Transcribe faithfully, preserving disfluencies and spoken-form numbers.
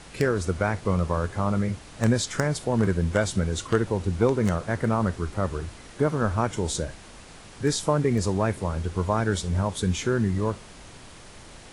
Care is the backbone of our economy, and this transformative investment is critical to building our economic recovery, Governor Hochul said. This funding is a lifeline to providers and helps ensure New York